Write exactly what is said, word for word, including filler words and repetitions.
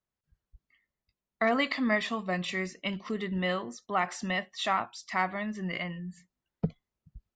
Early commercial ventures included mills, blacksmith shops, taverns and inns.